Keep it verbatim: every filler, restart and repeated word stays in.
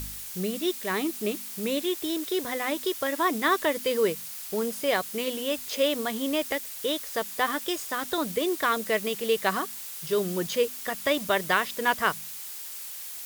मेरी क्लाइंट ने मेरी टीम की भलाई की परवाह न करते हुए उनसे अपने लिए छह महीने तक एक सप्ताह के सातों दिन काम करने के लिए कहा, जो मुझे कतई बर्दाश्त न था।